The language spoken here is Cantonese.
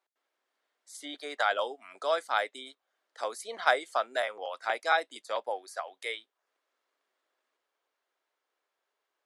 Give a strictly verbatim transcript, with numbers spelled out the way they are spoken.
司機大佬唔該快啲，頭先喺粉嶺和泰街跌咗部手機。